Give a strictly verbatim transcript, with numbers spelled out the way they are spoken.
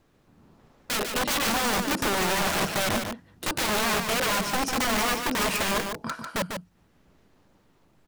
平常好像不怎么聊聊天，就感觉我回答清晰的聊得特别熟。